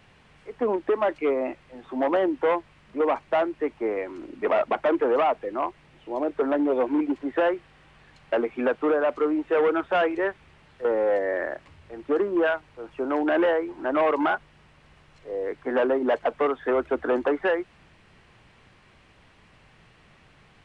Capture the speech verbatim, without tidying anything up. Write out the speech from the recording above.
Este es un tema que en su momento dio bastante, que, de, bastante debate, ¿no? En su momento, en el año dos mil dieciséis, la legislatura de la provincia de Buenos Aires, eh, en teoría, sancionó una ley, una norma, eh, que es la ley la catorce mil ochocientos treinta y seis,